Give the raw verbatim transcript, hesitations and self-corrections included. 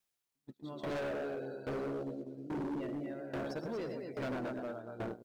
być może nie, nie obserwuję specjalnie